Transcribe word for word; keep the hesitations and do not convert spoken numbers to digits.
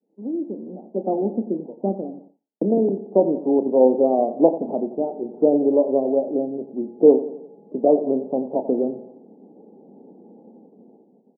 reason that the voles have been struggling. The main problems for water voles are loss of habitat. We've drained a lot of our wetlands, we've built developments on top of them.